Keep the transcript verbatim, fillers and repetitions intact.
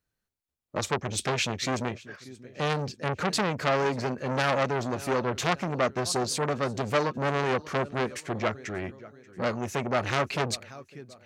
Uh, sport participation, excuse me. And, and Courtine and colleagues and, and now others in the field are talking about this as sort of a developmentally appropriate trajectory. Right? When we think about how kids